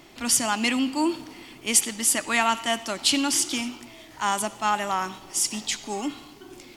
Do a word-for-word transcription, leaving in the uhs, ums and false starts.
Prosila Mirunku, jestli by se ujala této činnosti a zapálila svíčku.